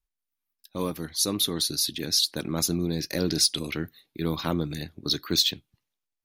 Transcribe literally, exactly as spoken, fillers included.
However, some sources suggest that Masamune's eldest daughter, Irohameme, was a Christian.